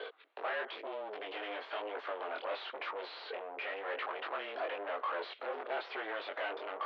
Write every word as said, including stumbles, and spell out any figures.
Prior to the beginning of filming for Limitless, which was in January twenty twenty, I didn't know Chris, but over the past three years I've gotten to know